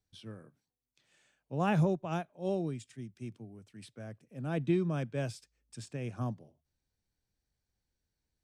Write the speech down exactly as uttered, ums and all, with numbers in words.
deserve. Well, I hope I always treat people with respect, and I do my best to stay humble.